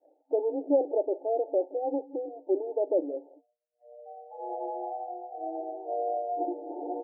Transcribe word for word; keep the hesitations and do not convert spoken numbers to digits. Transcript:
Como dice el profesor José Agustín Pulido Pérez.